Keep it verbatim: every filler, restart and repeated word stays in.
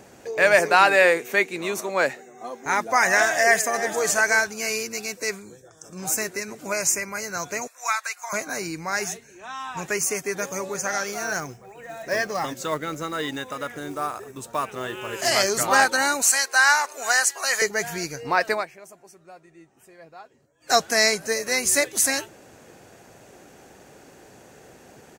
É verdade, é fake news, como é? Rapaz, é a história do boi sagradinho aí, ninguém teve, não sentei, não conhecemos ainda não. Tem um boato aí correndo aí, mas não tem certeza de correr o boi sagradinho não. É, Eduardo? Estamos se organizando aí, né? Tá dependendo da, dos patrões aí. Pra é, os patrões sentar, conversa pra ver como é que fica. Mas tem uma chance, a possibilidade de, de ser verdade? Não, tem, tem, tem cem por cento.